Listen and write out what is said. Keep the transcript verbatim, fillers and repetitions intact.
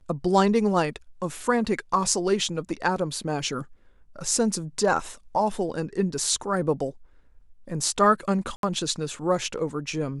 A blinding light, a frantic oscillation of the atom smasher, a sense of death, awful and indescribable, and stark unconsciousness rushed over Jim.